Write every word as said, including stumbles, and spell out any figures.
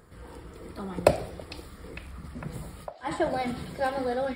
Don't mind me. I should win because I'm a little